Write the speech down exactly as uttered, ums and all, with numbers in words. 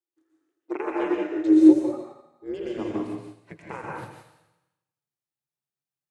prawie dwóch milionów hektarów.